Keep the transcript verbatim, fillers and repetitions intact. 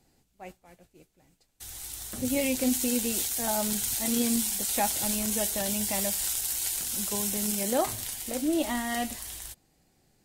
white part of the eggplant. So here you can see the um, onion, the chopped onions are turning kind of golden yellow. Let me add